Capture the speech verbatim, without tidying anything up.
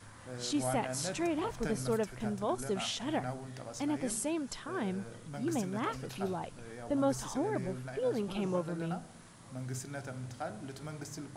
She sat straight up with a sort of convulsive shudder, and at the same time, you may laugh if you like, the most horrible feeling came over me.